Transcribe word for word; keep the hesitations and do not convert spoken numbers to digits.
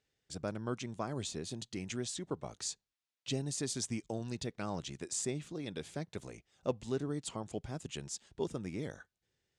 about emerging viruses and dangerous superbugs. Genesis is the only technology that safely and effectively obliterates harmful pathogens both in the air